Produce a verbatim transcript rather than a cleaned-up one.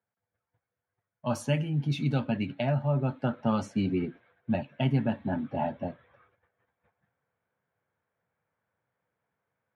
A szegény kis Ida pedig elhallgattatta a szívét, mert egyebet nem tehetett.